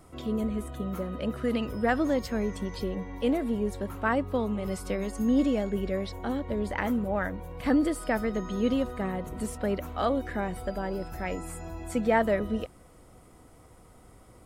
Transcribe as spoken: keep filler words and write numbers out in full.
King and His Kingdom, including revelatory teaching, interviews with fivefold ministers, media leaders, authors, and more. Come discover the beauty of God displayed all across the body of Christ. Together, we